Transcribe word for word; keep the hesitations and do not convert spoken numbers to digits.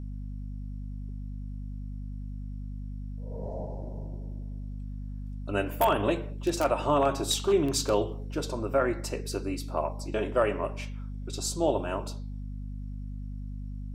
And then finally, just add a highlight of Screaming Skull just on the very tips of these parts. You don't need very much, just a small amount.